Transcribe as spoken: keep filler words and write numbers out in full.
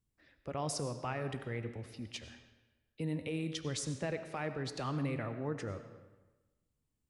but also a biodegradable future. In an age where synthetic fibers dominate our wardrobe,